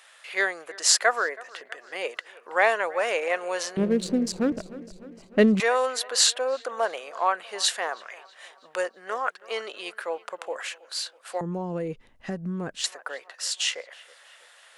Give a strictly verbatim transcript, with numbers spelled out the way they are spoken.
hearing the discovery that had been made, ran away and was never since heard of. And Jones bestowed the money on his family, but not in equal proportions, for Molly had much the greatest share.